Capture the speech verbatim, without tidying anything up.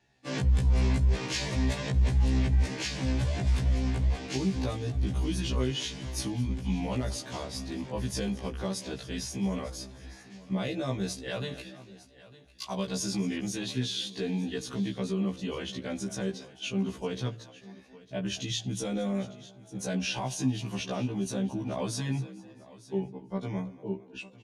Und damit begrüße ich euch zum Monarchscast, dem offiziellen Podcast der Dresden Monarchs. Mein Name ist Erik, aber das ist nur nebensächlich, denn jetzt kommt die Person, auf die ihr euch die ganze Zeit schon gefreut habt. Er besticht mit, seiner, mit seinem scharfsinnigen Verstand und mit seinem guten Aussehen. Oh, warte mal. Oh, ich